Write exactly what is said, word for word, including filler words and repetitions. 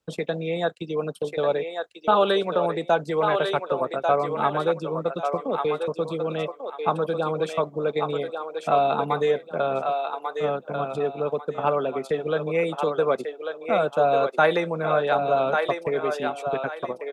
সেটা নিয়েই আর কি জীবনে চলতে পারে, তাহলেই মোটামুটি তার জীবনে একটা সার্থকতা। কারণ আমাদের জীবনটা তো ছোট, তো এই ছোট জীবনে আমরা যদি আমাদের শখগুলোকে নিয়ে আমাদের আমাদের তোমার যেগুলো করতে ভালো লাগে সেগুলো নিয়েই চলতে পারি, তাইলেই মনে হয় আমরা সব থেকে বেশি সুখে থাকতে পারি।